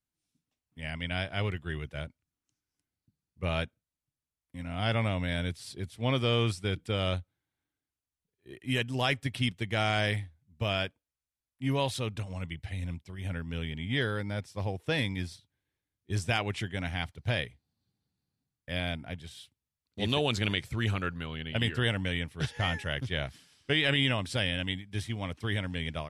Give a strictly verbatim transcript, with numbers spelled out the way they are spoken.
Yeah, I mean, I, I would agree with that. But, you know, I don't know, man. It's it's one of those that uh, you'd like to keep the guy, but you also don't want to be paying him three hundred million dollars a year, and that's the whole thing is, is that what you're going to have to pay? And I just... Well, no it, one's going to make three hundred million dollars a year. I mean, three hundred million dollars for his contract, yeah. But, I mean, you know what I'm saying. I mean, does he want a three hundred million dollars